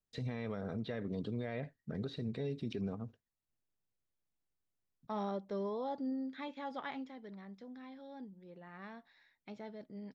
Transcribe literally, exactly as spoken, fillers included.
Say Hi và Anh Trai Vượt Ngàn Chông Gai á, bạn có xem cái chương trình nào không? Ờ, tớ hay theo dõi anh trai vượt ngàn chông gai hơn vì là anh trai vượt